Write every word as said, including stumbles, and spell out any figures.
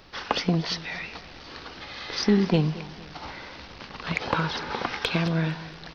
seems very soothing, like possible camera